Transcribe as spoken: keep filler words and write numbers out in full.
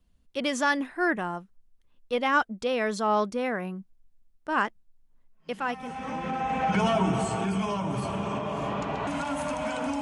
It is unheard of. It outdares all daring. But if I can...